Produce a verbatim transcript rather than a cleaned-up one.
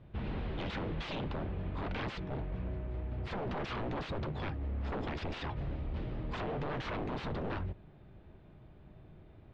也称片段和电磁波。送波传播速度快，破坏性小；回波传播速度慢。